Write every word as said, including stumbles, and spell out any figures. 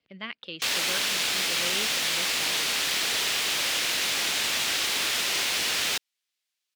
In that case, the work may be delayed or misguided.